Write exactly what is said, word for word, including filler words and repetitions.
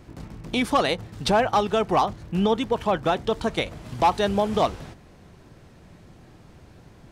ইফালে ঝাৰ আলগাৰ পৰা নদী পথৰ দায়িত্বত থাকে বাটেন মণ্ডল।